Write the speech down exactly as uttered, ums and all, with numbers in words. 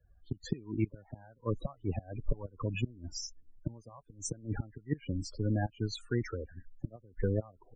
He too either had or thought he had poetical genius, and was often sending contributions to the Natchez Free Trader and other periodicals.